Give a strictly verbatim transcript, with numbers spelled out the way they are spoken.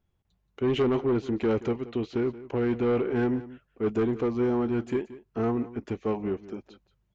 به این شناخت برسیم که اهداف توسعه پایدار ام باید در این فضای عملیاتی امن اتفاق بیفتد.